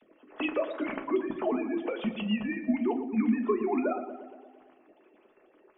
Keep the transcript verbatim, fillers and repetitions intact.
Et parce que nous connaissons les espaces utilisés ou non, nous nettoyons là.